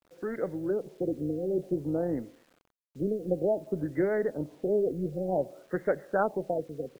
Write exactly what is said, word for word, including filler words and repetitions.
fruit of lips that acknowledge his name. Do not neglect to do good and share what you have, for such sacrifices are